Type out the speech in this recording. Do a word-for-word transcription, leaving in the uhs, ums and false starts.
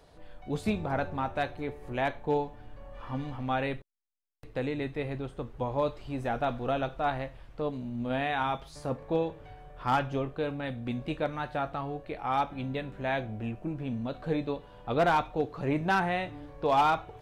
उसी भारत माता के फ्लैग को हम हमारे तले लेते हैं दोस्तों, बहुत ही ज़्यादा बुरा लगता है। तो मैं आप सबको हाथ जोड़कर मैं विनती करना चाहता हूं कि आप इंडियन फ्लैग बिल्कुल भी मत खरीदो। अगर आपको खरीदना है तो आप